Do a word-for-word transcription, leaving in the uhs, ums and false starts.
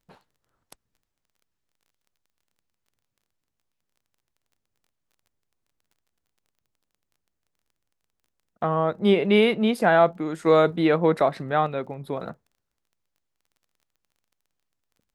嗯，你你你想要，比如说毕业后找什么样的工作呢？